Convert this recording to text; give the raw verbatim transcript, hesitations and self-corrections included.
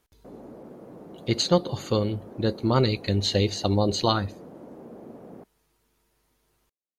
It's not often that money can save someone's life.